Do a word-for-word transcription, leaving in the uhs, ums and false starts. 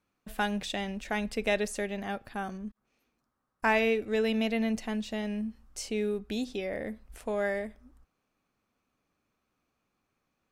function, trying to get a certain outcome. I really made an intention to be here for